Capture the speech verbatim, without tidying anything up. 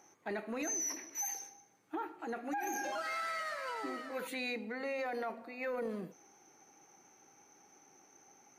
Anak mo yun? Ha? Anak mo yun? Imposible, anak yun.